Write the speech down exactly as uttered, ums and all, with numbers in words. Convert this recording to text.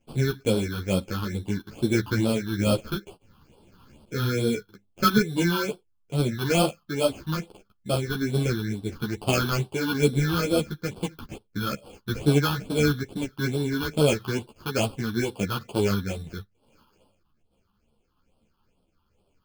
Yanıt da veriyor zaten hani bu süreçler düzelsin. Ee, tabii bunu hani buna ulaşmak bence bizim elimizde. Tabii parlamentoları ve dünya gerçekten çok küçükler. Ve sırıdan sıraya gitmek bizim ne kadar korksa da aslında bir o kadar kolay bence.